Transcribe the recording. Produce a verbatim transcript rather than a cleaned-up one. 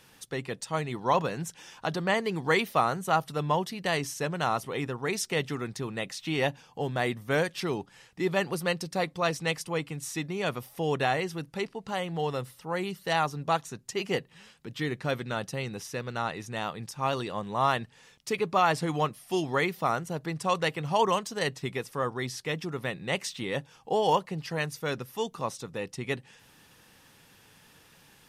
Speaker Tony Robbins are demanding refunds after the multi-day seminars were either rescheduled until next year or made virtual. The event was meant to take place next week in Sydney over four days, with people paying more than three thousand bucks a ticket. But due to COVID nineteen, the seminar is now entirely online. Ticket buyers who want full refunds have been told they can hold on to their tickets for a rescheduled event next year or can transfer the full cost of their ticket